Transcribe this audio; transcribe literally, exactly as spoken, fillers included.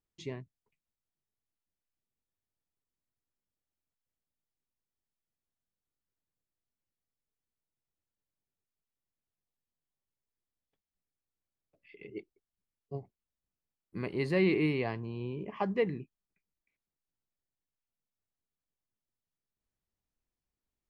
يعني. م- زي ايه يعني؟ حدد لي.